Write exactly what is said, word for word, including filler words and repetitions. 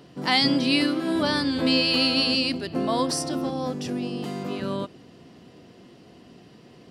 and you and me, but most of all dream